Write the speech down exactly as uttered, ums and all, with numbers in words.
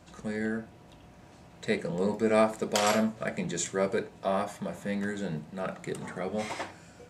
clear. Take a little bit off the bottom. I can just rub it off my fingers and not get in trouble.